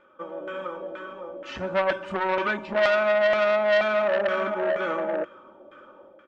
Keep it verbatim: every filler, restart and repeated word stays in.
چقدر تو بکن